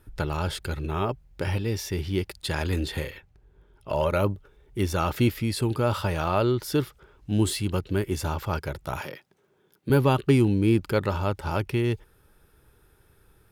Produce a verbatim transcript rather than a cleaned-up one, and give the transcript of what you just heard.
तलाश करना पहले से ही एक चैलेंज है और अब इज़ाफ़ी फ़ीसों का ख़याल सिर्फ़ मुसीबत में इज़ाफ़ा करता है। मैं वाकई उम्मीद कर रहा था कि